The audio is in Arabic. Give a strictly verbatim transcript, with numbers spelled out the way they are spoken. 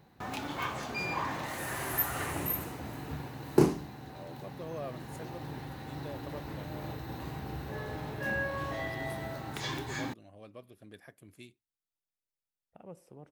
برضه هو مسلسل برضه الجديد ده يعتبر سيده برضه، ما هو برضه كان بيتحكم فيه. لا بس برضه